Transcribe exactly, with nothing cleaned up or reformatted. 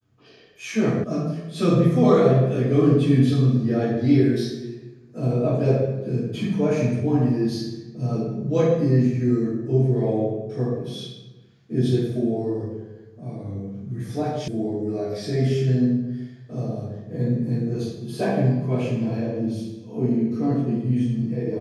Sure. Um, so before I, I go into some of the ideas, uh, I've got uh, two questions. One is, uh, what is your overall purpose? Is it for uh, reflection or relaxation? Uh, and and the, the second question I have is, are you currently using A I?